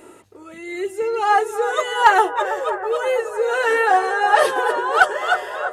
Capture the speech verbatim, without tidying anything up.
我一十八岁了，我一岁了。